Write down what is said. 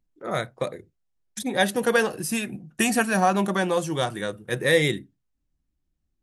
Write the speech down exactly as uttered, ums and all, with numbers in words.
Ah, claro. Sim, acho que não cabe a nós. Se tem certo ou errado, não cabe a nós julgar, tá ligado? É, é ele.